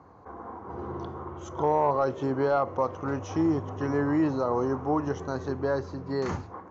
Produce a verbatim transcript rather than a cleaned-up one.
скоро тебя подключи к телевизору и будешь на себя сидеть